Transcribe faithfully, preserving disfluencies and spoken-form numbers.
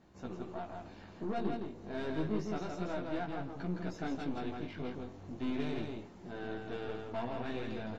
څه لپاره ولې د دې سره سره بیا هم کوم کسان چې معرفي شول ډېری د باور